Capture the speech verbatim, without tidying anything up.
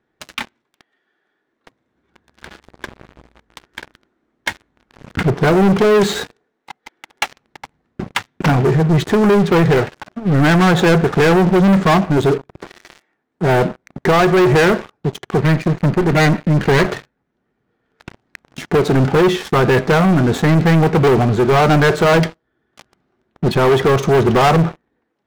Put that one in place. Now we have these two leads right here. Remember I said the clear one was in the front. There's a uh, guide right here which prevents you from putting it down incorrect. Which puts it in place, slide that down, and the same thing with the blue one. There's a guide on that side which always goes towards the bottom.